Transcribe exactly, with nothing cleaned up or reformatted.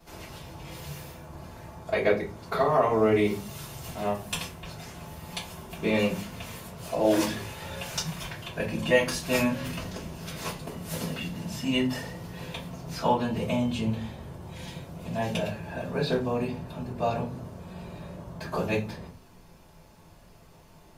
I got the car already uh, being old, like a Jackson. As you can see it, it's holding the engine, and I got a reservoir body on the bottom to connect